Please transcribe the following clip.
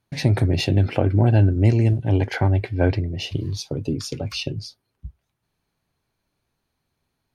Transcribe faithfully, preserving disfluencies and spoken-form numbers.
The Election Commission employed more than a million electronic voting machines for these elections.